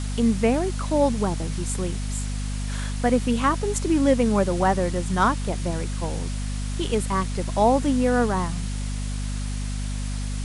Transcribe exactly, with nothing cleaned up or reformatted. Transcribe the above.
In very cold weather he sleeps. But if he happens to be living where the weather does not get very cold, he is active all the year around.